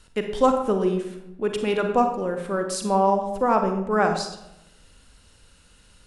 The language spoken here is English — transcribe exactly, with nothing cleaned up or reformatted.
It plucked the leaf, which made a buckler for its small, throbbing breast.